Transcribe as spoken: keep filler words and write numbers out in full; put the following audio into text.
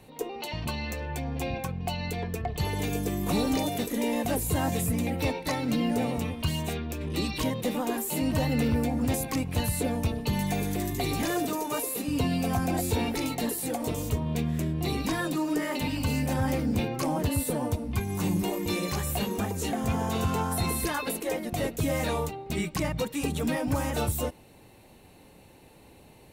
¿Cómo te atreves a decir que terminó y que te vas sin darme ninguna explicación, dejando vacía nuestra habitación, dejando una herida en mi corazón? ¿Cómo te vas a marchar si sabes que yo te quiero y que por ti yo me muero? Soy